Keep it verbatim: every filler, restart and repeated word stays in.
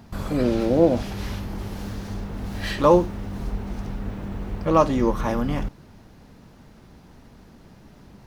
โอ้โหแล้วแล้วเราจะอยู่กับใครวะเนี่ย